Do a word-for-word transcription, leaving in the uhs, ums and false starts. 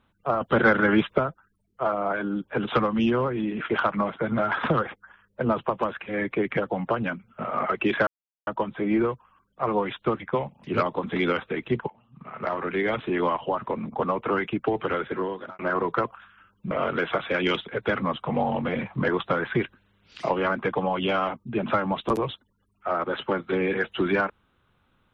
uh, P R Revista, uh, el, el solomillo y fijarnos en, la, ¿sabes? en las papas que, que, que acompañan. Uh, aquí se ha conseguido algo histórico y lo ha conseguido este equipo. La Euroliga se llegó a jugar con, con otro equipo, pero decir luego que la Eurocup uh, les hace a ellos eternos, como me, me gusta decir. Obviamente, como ya bien sabemos todos, uh, después de estudiar